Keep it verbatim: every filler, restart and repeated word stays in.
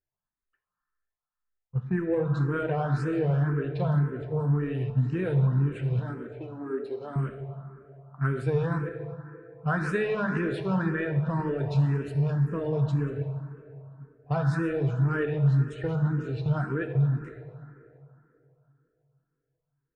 A few words about Isaiah every time before we begin. We usually have a few words about Isaiah. Isaiah is really an anthology. It's an anthology of Isaiah's writings and sermons. It's not written